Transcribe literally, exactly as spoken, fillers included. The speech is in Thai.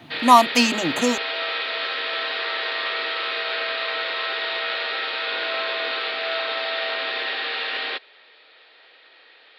นอนตีหนึ่งครึ่ง